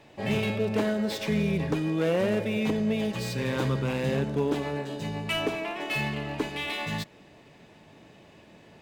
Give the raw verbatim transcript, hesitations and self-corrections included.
People down the street, whoever you meet, say I'm a bad boy.